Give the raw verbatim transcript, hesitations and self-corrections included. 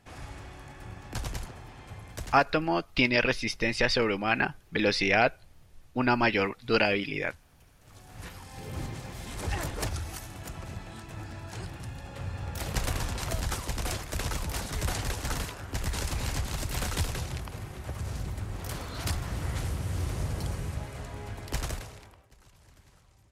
Atomo tiene resistencia sobrehumana, velocidad, una mayor durabilidad.